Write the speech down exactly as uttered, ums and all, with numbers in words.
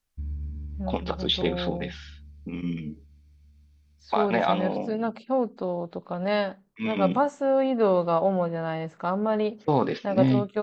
混なるほ雑しているそうでど。す。うん。まあね、そうですよね。普あの、通なんか京都とかね、なんかうん、バス移動が主じゃないですか。あんまり、そうですなんかね。東京